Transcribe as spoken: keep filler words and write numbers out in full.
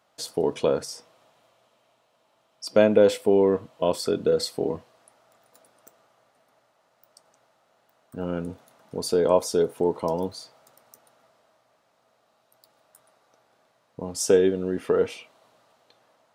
four class. Span dash four, offset dash four. And we'll say offset four columns. We'll save and refresh.